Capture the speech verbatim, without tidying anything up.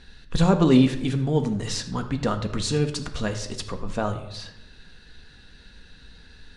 But I believe even more than this might be done to preserve to the place its proper values.